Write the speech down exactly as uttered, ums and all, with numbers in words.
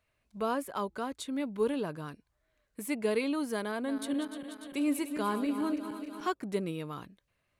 بعض اوقات چھ مےٚ بُرٕ لگان ز گھریلو زنانن چھنہٕ تہنٛزِ کامہ ہنٛد حق دنہٕ یوان۔